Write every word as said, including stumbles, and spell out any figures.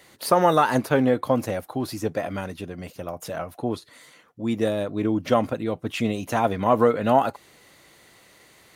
someone like Antonio Conte, of course, he's a better manager than Mikel Arteta. Of course, we'd uh, we'd all jump at the opportunity to have him. I wrote an article